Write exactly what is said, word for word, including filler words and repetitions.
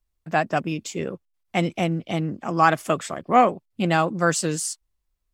that W two. And, and, and a lot of folks are like, whoa, you know, versus